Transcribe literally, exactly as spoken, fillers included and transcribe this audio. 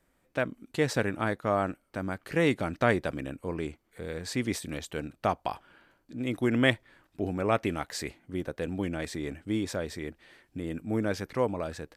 Keesarin aikaan tämä kreikan taitaminen oli sivistyneistön tapa. Niin kuin me puhumme latinaksi viitaten muinaisiin viisaisiin, niin muinaiset roomalaiset